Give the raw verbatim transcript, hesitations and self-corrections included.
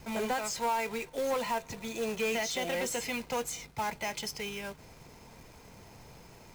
And that's why we all have to be engaged. De aceea trebuie să fim toți parte a acestui